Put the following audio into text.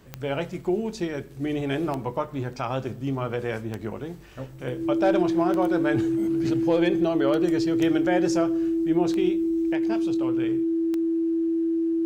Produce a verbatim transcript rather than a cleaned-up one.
være rigtig gode til at minde hinanden om, hvor godt vi har klaret det, lige meget hvad det er, vi har gjort. Ikke? Og der er det måske meget godt, at man ligesom prøver at vente den om i øjeblikket og sige, okay, men hvad er det så, vi måske er knap så stolte af?